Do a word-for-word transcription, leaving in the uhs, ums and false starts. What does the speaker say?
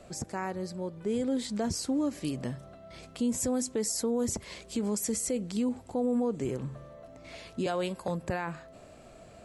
buscarem os modelos da sua vida. Quem são as pessoas que você seguiu como modelo? E ao encontrar